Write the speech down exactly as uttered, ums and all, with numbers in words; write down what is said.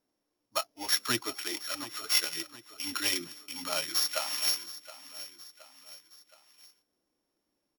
but most frequently and officially ingrained in various stamps.